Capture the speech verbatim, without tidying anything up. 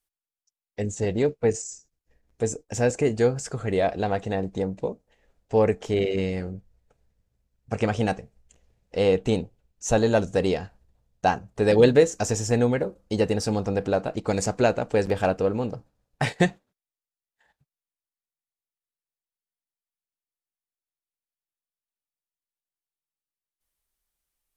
¿En serio? Pues, pues, ¿sabes qué? Yo escogería la máquina del tiempo porque, porque imagínate, eh, Tin, sale la lotería, tan, te devuelves, haces ese número y ya tienes un montón de plata y con esa plata puedes viajar a todo el mundo.